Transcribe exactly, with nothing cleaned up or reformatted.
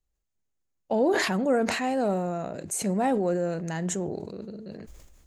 哦，韩国人拍的请外国的男主